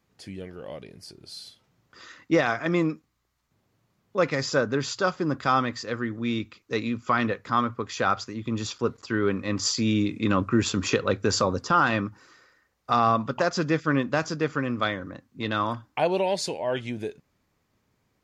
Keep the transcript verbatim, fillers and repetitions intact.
to younger audiences. Yeah, I mean, like I said, there's stuff in the comics every week that you find at comic book shops that you can just flip through and, and see, you know, gruesome shit like this all the time. Um, but that's a different that's a different environment, you know. I would also argue that